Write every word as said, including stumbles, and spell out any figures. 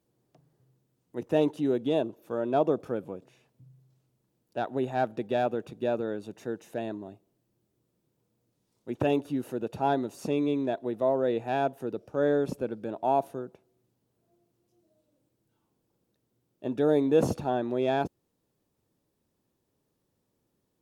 We thank you again for another privilege that we have to gather together as a church family. We thank you for the time of singing that we've already had, for the prayers that have been offered. And during this time, we ask